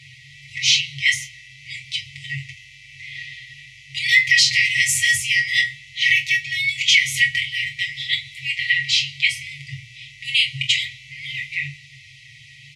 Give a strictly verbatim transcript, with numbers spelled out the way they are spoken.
よしです。Bundan tashqari siz yana harakatlanuvchi satrlardan ham foydalanishingiz mumkin. Buning uchun marker